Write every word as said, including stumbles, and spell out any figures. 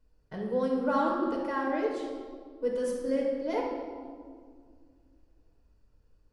And going round the carriage with a split lip.